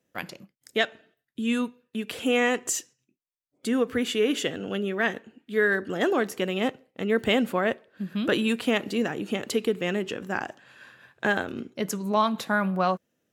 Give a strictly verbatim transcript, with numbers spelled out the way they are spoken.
renting. Yep. You you can't do appreciation when you rent. Your landlord's getting it and you're paying for it, mm-hmm. but you can't do that. You can't take advantage of that. Um, it's long-term wealth